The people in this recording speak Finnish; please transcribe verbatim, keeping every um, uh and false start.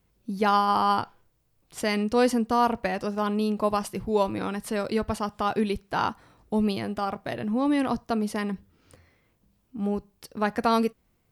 ja sen toisen tarpeet otetaan niin kovasti huomioon, että se jopa saattaa ylittää omien tarpeiden huomioon ottamisen. Mutta vaikka tämä onkin